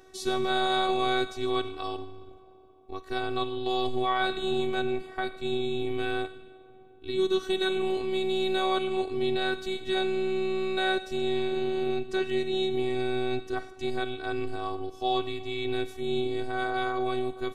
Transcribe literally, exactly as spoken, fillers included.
السماوات والأرض وكان الله عليما حكيما ليدخل المؤمنين والمؤمنات جنات تجري من تحتها الأنهار خالدين فيها ويكفر